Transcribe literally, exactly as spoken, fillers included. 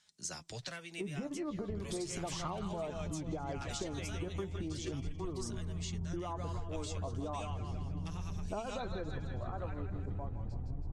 za potraviny viac, proste za všetko viac, a ešte viac neviac, proste sa aj navyššie dane a všetko viac. Aha, aha, aha, aha.